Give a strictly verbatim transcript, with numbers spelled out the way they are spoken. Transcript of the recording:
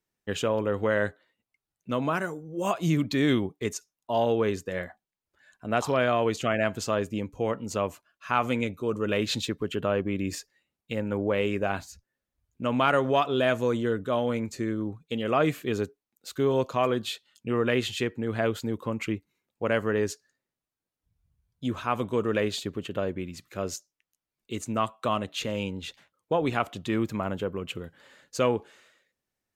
your shoulder, where no matter what you do, it's always there. And that's why I always try and emphasize the importance of having a good relationship with your diabetes, in the way that no matter what level you're going to in your life, is it school, college, new relationship, new house, new country, whatever it is, you have a good relationship with your diabetes, because it's not going to change what we have to do to manage our blood sugar. So